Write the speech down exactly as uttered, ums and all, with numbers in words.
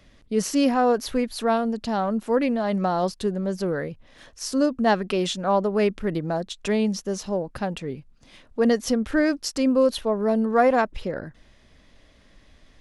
You see how it sweeps round the town, forty-nine miles to the Missouri. Sloop navigation all the way pretty much drains this whole country. When it's improved, steamboats will run right up here.